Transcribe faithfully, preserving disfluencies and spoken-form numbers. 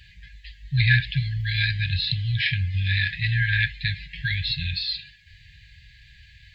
We have to arrive at a solution via interactive process.